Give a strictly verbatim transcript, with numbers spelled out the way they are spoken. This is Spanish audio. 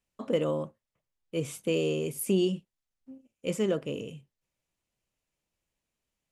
Pero, este, sí, eso es lo que